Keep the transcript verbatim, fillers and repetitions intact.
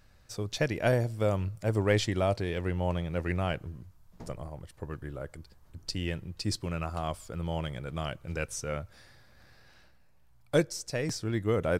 So Chatty, I have um, I have a reishi latte every morning and every night. I don't know how much, probably like a tea and a teaspoon and a half in the morning and at night, and that's uh, it tastes really good. I